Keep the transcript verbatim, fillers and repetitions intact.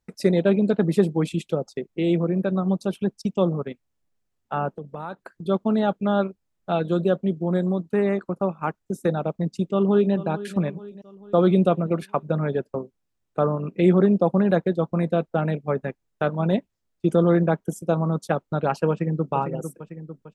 দেখছেন, এটার কিন্তু একটা বিশেষ বৈশিষ্ট্য আছে। এই হরিণটার নাম হচ্ছে আসলে চিতল হরিণ। আহ তো বাঘ যখনই আপনার আহ, যদি আপনি বনের মধ্যে কোথাও হাঁটতেছেন আর আপনি চিতল হরিণের ডাক শুনেন, তবে কিন্তু আপনাকে একটু সাবধান হয়ে যেতে হবে। কারণ এই হরিণ তখনই ডাকে যখনই তার প্রাণের ভয় থাকে। তার মানে চিতল হরিণ ডাকতেছে, তার মানে হচ্ছে আপনার আশেপাশে কিন্তু বাঘ আছে।